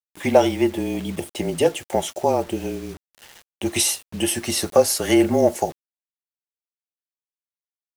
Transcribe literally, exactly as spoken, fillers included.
depuis l'arrivée de Liberté Média, tu penses quoi de, de, de ce qui se passe réellement en forme?